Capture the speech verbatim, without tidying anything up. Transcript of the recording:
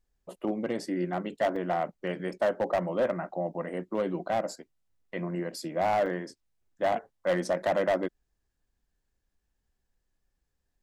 costumbres y dinámicas de, la, de, de esta época moderna, como por ejemplo educarse en universidades, ya realizar carreras de